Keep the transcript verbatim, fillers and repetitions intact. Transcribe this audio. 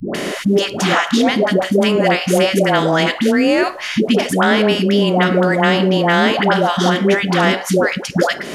the attachment that the thing that I say is going to land for you, because I may be number ninety-nine of one hundred times for it to click